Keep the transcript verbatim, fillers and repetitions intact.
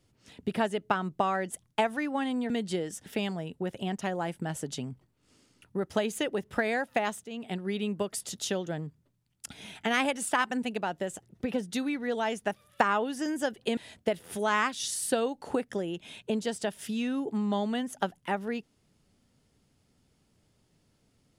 because it bombards everyone in your images family with anti-life messaging. Replace it with prayer, fasting, and reading books to children. And I had to stop and think about this, because do we realize the thousands of images that flash so quickly in just a few moments of every